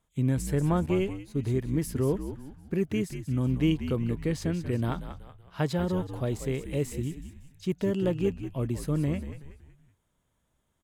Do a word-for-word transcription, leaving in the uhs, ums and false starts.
ᱤᱱᱟᱹ ᱥᱮᱨᱢᱟᱜᱮ ᱥᱩᱫᱷᱤᱨ ᱢᱤᱥᱨᱚ ᱯᱨᱤᱛᱤᱥ ᱱᱚᱱᱫᱤ ᱠᱚᱢᱤᱭᱩᱱᱤᱠᱮᱥᱚᱱᱥ ᱨᱮᱱᱟᱜ ᱦᱟᱡᱟᱨᱳ ᱠᱷᱳᱣᱟᱭᱥᱮ ᱮᱭᱥᱤ ᱪᱤᱛᱟᱹᱨ ᱞᱟᱹᱜᱤᱫ ᱚᱰᱤᱥᱚᱱᱮ